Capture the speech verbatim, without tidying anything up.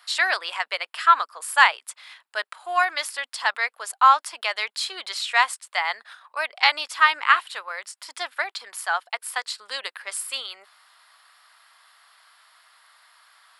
surely have been a comical sight, but poor Mister Tubrick was altogether too distressed then, or at any time afterwards, to divert himself at such ludicrous scene.